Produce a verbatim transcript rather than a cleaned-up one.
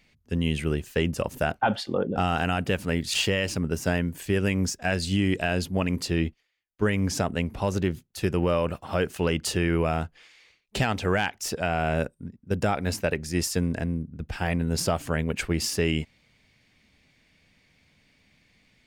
the news really feeds off that. Absolutely. Uh, and I definitely share some of the same feelings as you, as wanting to bring something positive to the world, hopefully to uh, counteract uh, the darkness that exists and, and the pain and the suffering which we see.